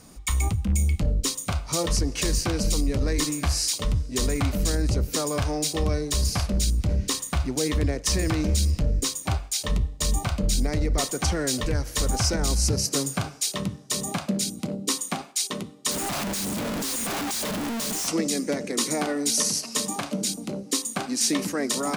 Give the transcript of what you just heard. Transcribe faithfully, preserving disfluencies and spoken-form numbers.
Hugs and kisses from your ladies, your lady friends, your fellow homeboys. You're waving at Timmy. Now you're about to turn deaf for the sound system. Swinging back in Paris, you see Frank Rock.